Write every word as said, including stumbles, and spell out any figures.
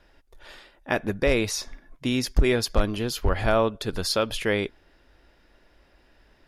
At the base, these pleosponges were held to the substrate